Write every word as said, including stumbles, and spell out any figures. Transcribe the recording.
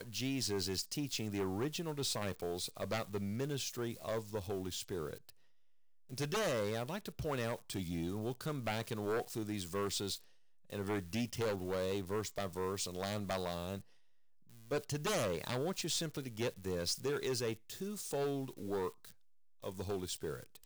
Jesus is teaching the original disciples about the ministry of the Holy Spirit. And today, I'd like to point out to you, and we'll come back and walk through these verses in a very detailed way, verse by verse and line by line. But today, I want you simply to get this. There is a twofold work of the Holy Spirit.